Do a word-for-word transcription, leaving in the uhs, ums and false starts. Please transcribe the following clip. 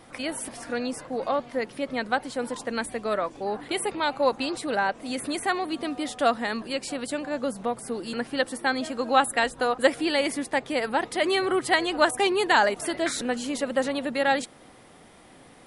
Jest w schronisku od kwietnia dwa tysiące czternastego roku. Piesek ma około pięciu lat, jest niesamowitym pieszczochem. Jak się wyciąga go z boksu i na chwilę przestanie się go głaskać, to za chwilę jest już takie warczenie, mruczenie, głaskaj mnie dalej. Psy też na dzisiejsze wydarzenie wybieraliśmy